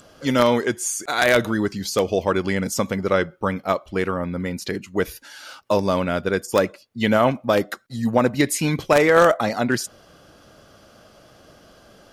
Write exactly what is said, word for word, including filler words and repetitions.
You know, it's, I agree with you so wholeheartedly. And it's something that I bring up later on the main stage with Alona, that it's like, you know, like, you want to be a team player. I understand.